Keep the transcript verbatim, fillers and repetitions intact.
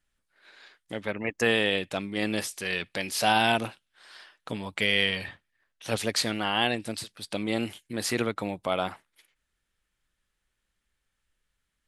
Me permite también este pensar, como que reflexionar, entonces pues también me sirve como para